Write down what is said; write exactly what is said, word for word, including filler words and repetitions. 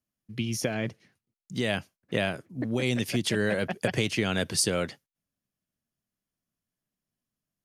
B-side. Yeah. Yeah. Way in the future, a, a Patreon episode.